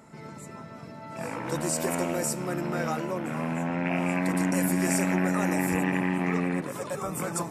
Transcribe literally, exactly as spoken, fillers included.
Το τι σκέφτομαι σημαίνει μεγαλώνει. Το τι έφυγες έχω με άλλο δρόμο. Επεμβαίνω